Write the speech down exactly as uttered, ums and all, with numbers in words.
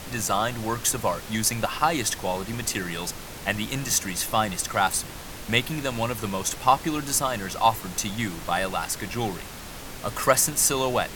designed works of art using the highest quality materials and the industry's finest craftsmen, making them one of the most popular designers offered to you by Alaska Jewelry. A crescent silhouette